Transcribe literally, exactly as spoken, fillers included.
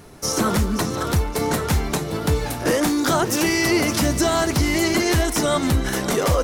انقدری که درگیرتم